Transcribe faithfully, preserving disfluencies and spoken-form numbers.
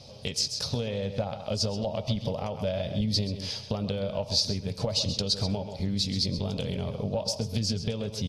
it's clear that there's a lot of people out there using Blender. Obviously, the question does come up: who's using Blender? You know, what's the visibility